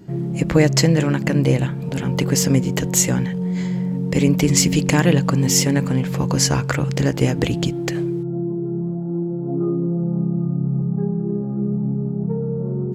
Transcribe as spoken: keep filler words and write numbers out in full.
e puoi accendere una candela durante questa meditazione per intensificare la connessione con il fuoco sacro della dea Brigitte.